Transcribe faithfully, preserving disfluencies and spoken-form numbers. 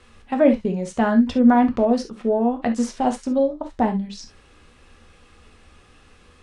Everything is done to remind boys of war at this festival of banners.